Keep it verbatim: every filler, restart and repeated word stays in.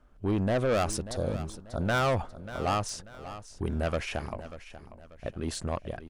We never ascertained, and now, alas, we never shall, at least not yet.